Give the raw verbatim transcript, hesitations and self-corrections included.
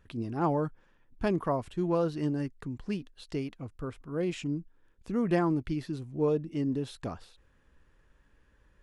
Looking an hour, Pencroft, who was in a complete state of perspiration, threw down the pieces of wood in disgust.